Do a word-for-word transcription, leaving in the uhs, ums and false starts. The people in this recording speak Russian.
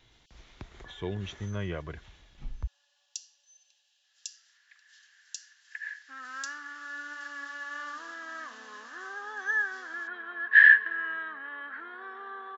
Солнечный ноябрь.